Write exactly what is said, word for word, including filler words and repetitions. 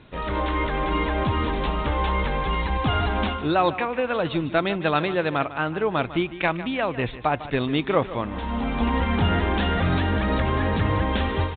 L'alcalde de l'Ajuntament de l'Ametlla de Mar, Andreu Martí, canvia el despatx pel micròfon.